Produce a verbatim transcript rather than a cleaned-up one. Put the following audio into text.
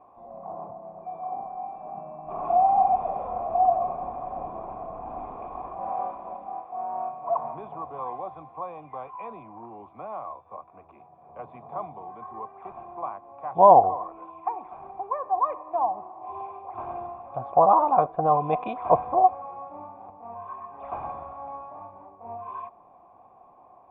Miserable wasn't playing by any rules now, thought Mickey, as he tumbled into a pitch-black castle corridor. Hey, where'd the lights go? That's what I'd like to know, Mickey.